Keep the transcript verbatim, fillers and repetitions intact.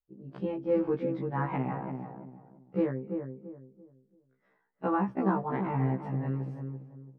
You can't give what you do not have. Period. The last thing I want to add to this